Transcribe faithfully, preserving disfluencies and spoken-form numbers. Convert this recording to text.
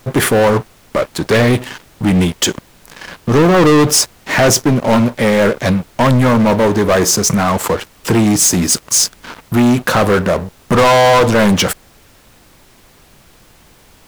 before, but today we need to. Rural Roots has been on air and on your mobile devices now for three seasons. We covered a broad range of